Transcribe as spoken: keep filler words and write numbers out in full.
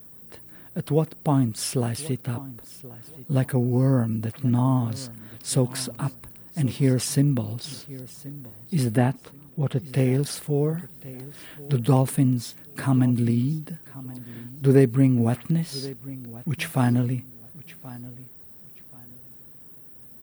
At what point slice it up, like a worm that gnaws, soaks up, and hears symbols? Is that what a tale's for? Do dolphins come and lead? Do they bring wetness, which finally